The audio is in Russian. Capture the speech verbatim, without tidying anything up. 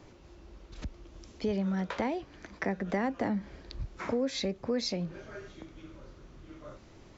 перемотай когда то кушай кушай